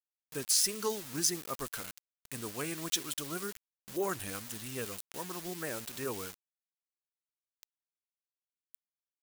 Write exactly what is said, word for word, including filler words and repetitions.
That single whizzing uppercut, and the way in which it was delivered, warned him that he had a formidable man to deal with.